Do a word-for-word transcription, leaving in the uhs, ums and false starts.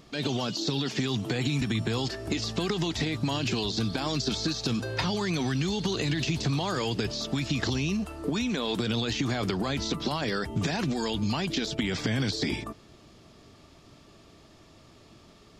Megawatt solar field begging to be built? It's photovoltaic modules and balance of system powering a renewable energy tomorrow that's squeaky clean? We know that unless you have the right supplier, that world might just be a fantasy.